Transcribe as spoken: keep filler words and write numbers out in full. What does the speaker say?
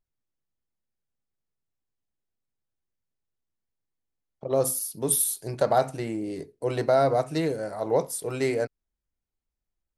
خلاص بص، انت ابعت لي، قول لي بقى، ابعت لي على الواتس، قول لي.